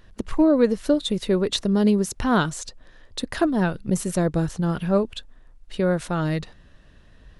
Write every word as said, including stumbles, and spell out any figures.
The poor were the filter through which the money was passed, to come out, Missus Arbuthnot hoped, purified.